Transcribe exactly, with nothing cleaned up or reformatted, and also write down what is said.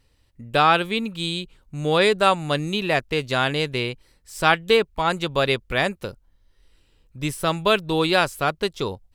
Darwin गी मोए दा मन्नी लैते जाने दे साढे पंज ब'रे परैंत्त दिसंबर दो ज्हार सत्त च